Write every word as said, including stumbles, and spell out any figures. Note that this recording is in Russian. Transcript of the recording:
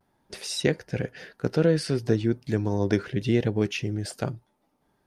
в секторы, которые создают для молодых людей рабочие места.